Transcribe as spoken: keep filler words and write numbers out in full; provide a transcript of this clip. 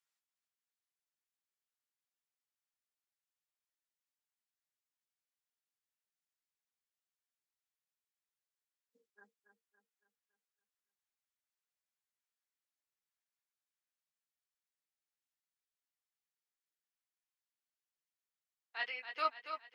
अरे तो